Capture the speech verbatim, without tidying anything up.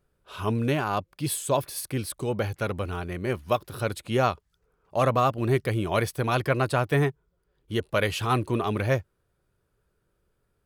ہم نے آپ کی سافٹ اسکلز کو بہتر بنانے میں وقت خرچ کیا اور اب آپ انہیں کہیں اور استعمال کرنا چاہتے ہیں؟ یہ پریشان کن امر ہے۔